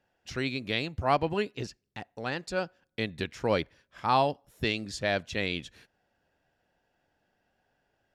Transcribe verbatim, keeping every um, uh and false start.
intriguing game probably is Atlanta and Detroit. How things have changed.